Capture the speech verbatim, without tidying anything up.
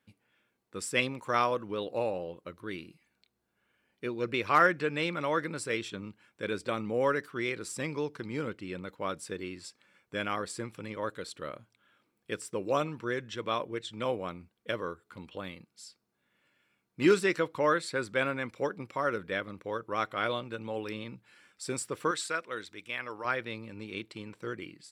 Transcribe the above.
the same crowd will all agree. It would be hard to name an organization that has done more to create a single community in the Quad Cities than our symphony orchestra. It's the one bridge about which no one ever complains. Music, of course, has been an important part of Davenport, Rock Island, and Moline since the first settlers began arriving in the eighteen thirties.